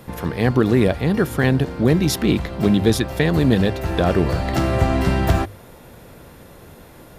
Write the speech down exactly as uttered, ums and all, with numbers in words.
from Amber Leah and her friend Wendy Speak when you visit family minute dot org.